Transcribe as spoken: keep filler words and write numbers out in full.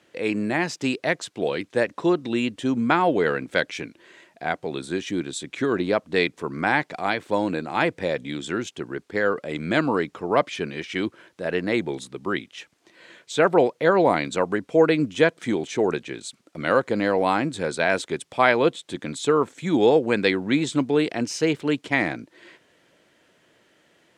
a nasty exploit that could lead to malware infection. Apple has issued a security update for Mac, iPhone, and iPad users to repair a memory corruption issue that enables the breach. Several airlines are reporting jet fuel shortages. American Airlines has asked its pilots to conserve fuel when they reasonably and safely can.